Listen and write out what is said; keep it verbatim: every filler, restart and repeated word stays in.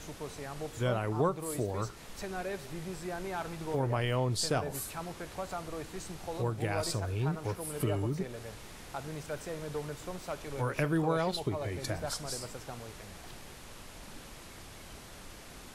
that I work for, or my own self, or gasoline, or food, or everywhere else we pay taxes.